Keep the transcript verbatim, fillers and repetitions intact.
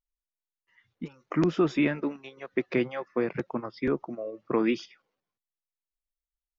Incluso siendo un niño pequeño fue reconocido como un prodigio.